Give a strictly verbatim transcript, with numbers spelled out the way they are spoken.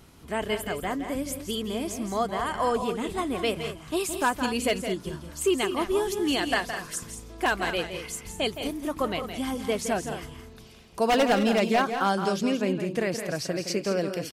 Tras restaurantes, cines, moda o llenar la nevera. Es fácil y sencillo, sin agobios ni atascos. Camaretas, el centro comercial de Soria. Covaleda mira ya al dos mil veintitrés tras el éxito del que